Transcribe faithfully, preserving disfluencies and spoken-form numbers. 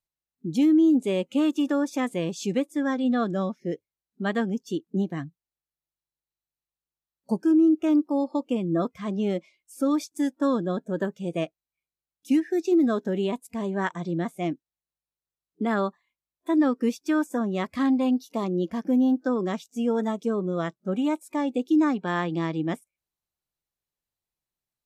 住民税軽自動車税種別割の納付、窓口にばん。国民健康保険の加入、喪失等の届け出、給付事務の取り扱いはありません。なお、他の区市町村や関連機関に確認等が必要な業務は取り扱いできない場合があります。